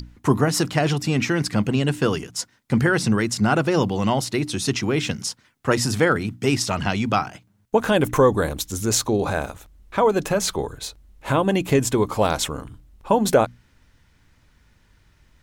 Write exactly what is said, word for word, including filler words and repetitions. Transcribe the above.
Progressive Casualty Insurance Company and Affiliates. Comparison rates not available in all states or situations. Prices vary based on how you buy. What kind of programs does this school have? How are the test scores? How many kids do a classroom? Homes dot com